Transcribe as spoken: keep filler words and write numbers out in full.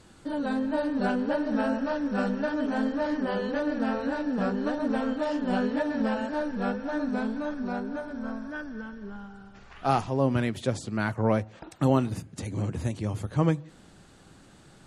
Uh, hello, my name is Justin McElroy. I wanted to take a moment to thank you all for coming.